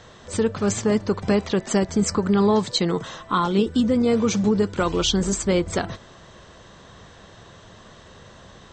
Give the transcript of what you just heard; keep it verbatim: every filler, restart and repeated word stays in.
crkva Svetog Petra Cetinskog na Lovćenu, ali i da Njegoš bude proglašen za sveca.